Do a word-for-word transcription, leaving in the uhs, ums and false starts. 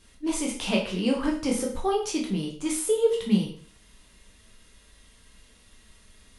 Missus Keckley, you have disappointed me, deceived me.